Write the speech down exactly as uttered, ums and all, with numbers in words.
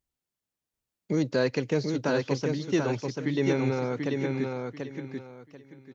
Oui, tu as quelqu'un sous Oui, tu ta as quelqu'un sous responsabilité, ta donc c'est plus les responsabilité, mêmes donc c'est euh, plus les calculs mêmes que euh, calculs que